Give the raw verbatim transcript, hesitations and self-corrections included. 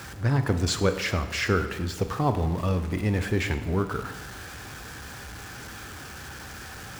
Back of the sweatshop shirt is the problem of the inefficient worker.